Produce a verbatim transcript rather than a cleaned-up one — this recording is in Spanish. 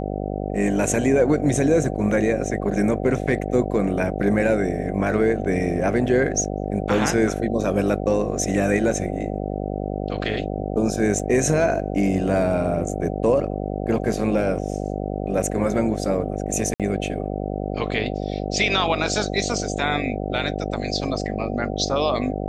Eh, la salida, güey, mi salida de secundaria se coordinó perfecto con la primera de Marvel, de Avengers. Ajá, Entonces fuimos a verla todos y ya de ahí la seguí. ok. Entonces, esa y las de Thor, creo que son las, las que más me han gustado, las que sí he seguido chido. Ok. Sí, no, bueno, esas, esas están, la neta también son las que más me han gustado. A mí-